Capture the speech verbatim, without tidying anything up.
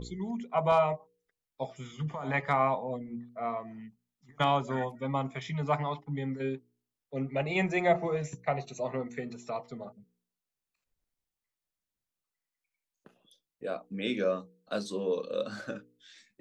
absolut, aber auch super lecker und ähm, genau so, wenn man verschiedene Sachen ausprobieren will und man eh in Singapur ist, kann ich das auch nur empfehlen, das da zu machen. Ja, mega. Also äh,